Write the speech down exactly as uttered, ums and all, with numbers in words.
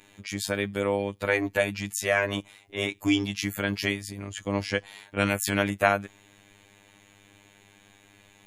ci sarebbero trenta egiziani e quindici francesi, non si conosce la nazionalità